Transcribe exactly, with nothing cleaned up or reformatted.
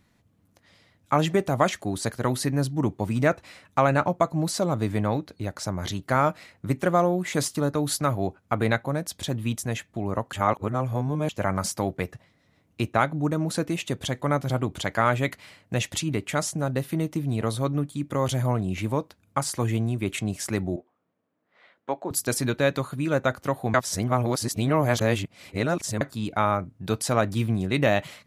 Alžběta Vašků, se kterou si dnes budu povídat, ale naopak musela vyvinout, jak sama říká, vytrvalou šestiletou snahu, aby nakonec před víc než půl rok žádal homomeštra nastoupit. I tak bude muset ještě překonat řadu překážek, než přijde čas na definitivní rozhodnutí pro řeholní život a složení věčných slibů. Pokud jste si do této chvíle tak trochu a docela divní lidé,